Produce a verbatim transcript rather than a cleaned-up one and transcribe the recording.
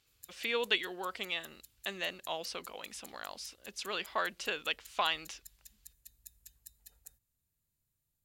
a field that you're working in and then also going somewhere else. It's really hard to like find